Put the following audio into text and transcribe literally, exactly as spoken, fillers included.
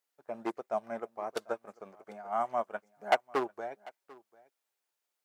கண்டிப்பாக தமிழில் பார்த்துட்டு தான் ஃப்ரெண்ட்ஸ் வந்துருப்பீங்க. ஆமாம் ஃப்ரெண்ட்ஸ், பேக் டு பேக்